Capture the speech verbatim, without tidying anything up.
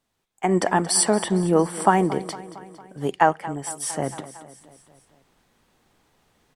"And I'm certain you'll find it," the alchemist said.